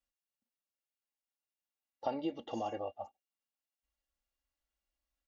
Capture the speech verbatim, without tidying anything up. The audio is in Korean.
단기부터 말해봐봐.